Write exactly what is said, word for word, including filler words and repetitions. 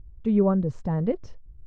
Do you understand it?